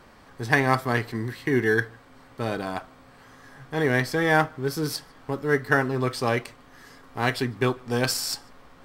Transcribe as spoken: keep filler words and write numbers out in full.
is hang off my computer. But uh, anyway, so yeah, this is what the rig currently looks like. I actually built this